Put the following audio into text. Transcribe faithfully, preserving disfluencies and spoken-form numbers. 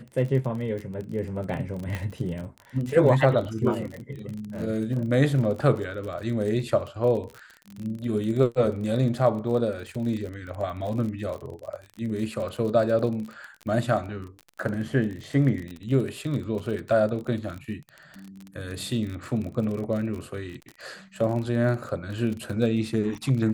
在这方面有什么有什么感受没体验？其实我还感受就是呃没什么特别的吧，因为小时候有一个年龄差不多的兄弟姐妹的话，矛盾比较多吧。因为小时候大家都蛮想，就可能是心理又心理作祟，大家都更想去呃吸引父母更多的关注，所以双方之间可能是存在一些竞争